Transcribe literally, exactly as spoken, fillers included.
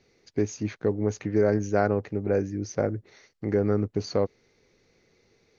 específica, algumas que viralizaram aqui no Brasil, sabe? Enganando o pessoal.